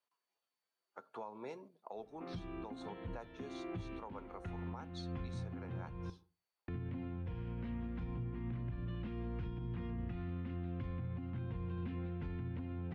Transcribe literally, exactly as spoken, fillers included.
Actualment, alguns dels habitatges es troben reformats i segregats.